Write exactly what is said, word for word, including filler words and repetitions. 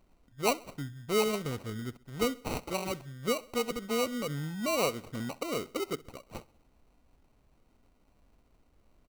What is boiled over this great God walked over the garden and marred him on earth?